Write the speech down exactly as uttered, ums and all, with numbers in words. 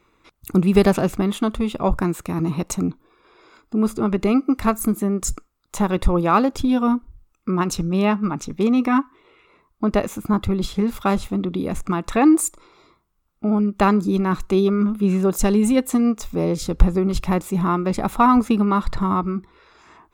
Und wie wir das als Menschen natürlich auch ganz gerne hätten. Du musst immer bedenken, Katzen sind territoriale Tiere, manche mehr, manche weniger. Und da ist es natürlich hilfreich, wenn du die erstmal trennst und dann je nachdem, wie sie sozialisiert sind, welche Persönlichkeit sie haben, welche Erfahrungen sie gemacht haben,